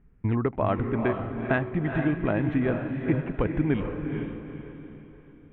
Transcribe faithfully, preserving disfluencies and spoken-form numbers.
നിങ്ങളുടെ പാഠത്തിന്റെ ആക്ടിവിറ്റികൾ പ്ലാൻ ചെയ്യാൻ എനിക്ക് പറ്റുന്നില്ല.